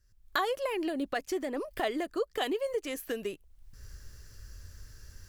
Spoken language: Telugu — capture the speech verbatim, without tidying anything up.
ఐర్లాండ్లోని పచ్చదనం కళ్లకు కనువిందు చేస్తుంది.